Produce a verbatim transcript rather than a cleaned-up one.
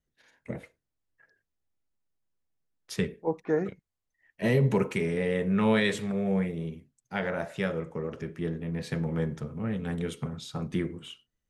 Claro. Sí. Ok. Eh, porque no es muy agraciado el color de piel en ese momento, ¿no? En años más antiguos.